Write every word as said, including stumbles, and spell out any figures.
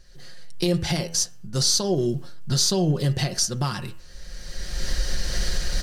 impacts the soul. The soul impacts the body.